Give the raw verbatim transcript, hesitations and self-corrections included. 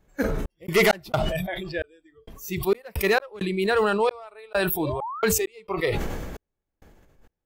¿En qué cancha? En la cancha de Atlético. Si pudieras crear o eliminar una nueva regla del fútbol, ¿cuál sería y por qué?